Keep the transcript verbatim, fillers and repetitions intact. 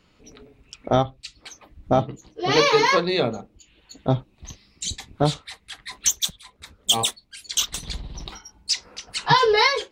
हाँ हाँ पर नहीं आना हाँ हाँ हाँ